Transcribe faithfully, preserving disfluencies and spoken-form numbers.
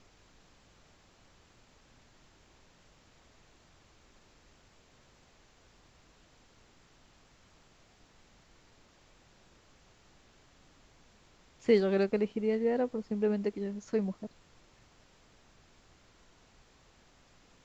Sí, yo creo que elegiría Yara por simplemente que yo soy mujer.